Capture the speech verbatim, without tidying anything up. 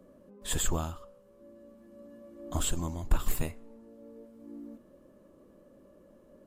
Ce soir, en ce moment parfait,